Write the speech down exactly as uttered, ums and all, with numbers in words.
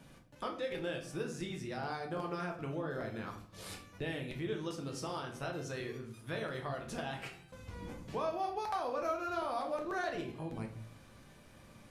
I'm digging this. This is easy. I know I'm not having to worry right now. Dang, if you didn't listen to signs, that is a very hard attack. Whoa, whoa, whoa! No, no, no! I wasn't ready! Oh my...